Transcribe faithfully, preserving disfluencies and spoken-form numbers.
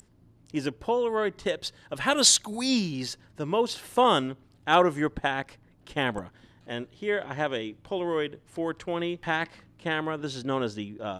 These are Polaroid tips of how to squeeze the most fun out of your pack camera. And here I have a Polaroid four twenty pack camera. This is known as the uh,